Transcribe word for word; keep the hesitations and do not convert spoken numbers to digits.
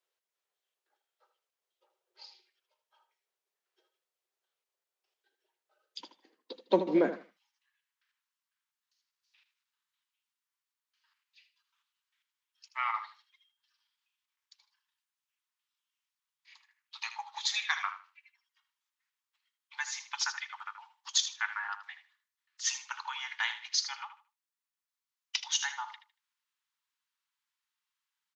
तो मैं देखो कुछ नहीं करना, मैं सिंपल सा तरीका बता दूं, कुछ नहीं करना है आपने। सिंपल कोई एक टाइम फिक्स कर लो, उस टाइम आपने